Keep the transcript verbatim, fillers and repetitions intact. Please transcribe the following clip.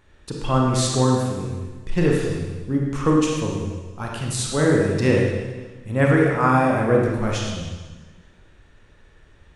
to pawn me scornfully, pitifully, reproachfully. I can swear they did. In every eye I read the question.